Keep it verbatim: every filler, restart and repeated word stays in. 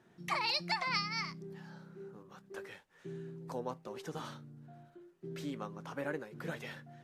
帰るか。まったく困ったお人だ。ピーマンが食べられないくらいで